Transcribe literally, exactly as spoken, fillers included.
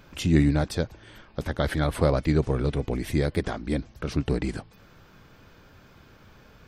cuchillo y un hacha, hasta que al final fue abatido por el otro policía, que también resultó herido.